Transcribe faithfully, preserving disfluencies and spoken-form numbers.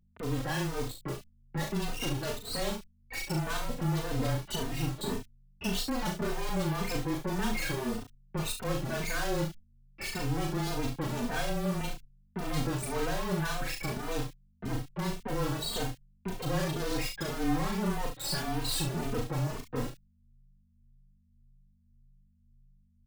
Solidarności, na inaczej dać все, що мати не ведеться в житті. Частина провини може бути нашою. Господь бажає, щоб ми були відповідальними і не дозволяє нам, щоб ми відпитувалися і твердили, що ми можемо самі собі допомогти.